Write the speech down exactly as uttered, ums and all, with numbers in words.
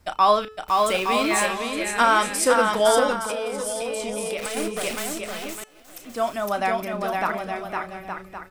all of all savings. All yeah. savings. Um, so the goal, um, so the goal is to get my get my. I don't know whether I'm going to go back, back, back, back, back, back.